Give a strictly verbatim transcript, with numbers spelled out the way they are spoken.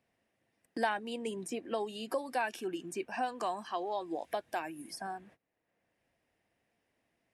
南面連接路以高架橋連接香港口岸和北大嶼山